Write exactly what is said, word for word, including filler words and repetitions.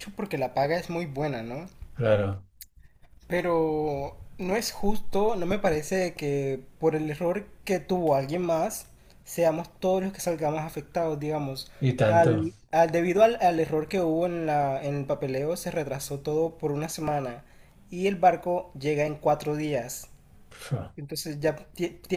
porque la paga es muy buena, ¿no? Claro. Pero no es justo, no me parece que por el error que tuvo alguien más, seamos todos los que salgamos afectados, digamos. Y tanto. Al, al- debido al, al error que hubo en la, en el papeleo, se retrasó todo por una semana y el barco llega en cuatro días. Fua. Entonces ya ti-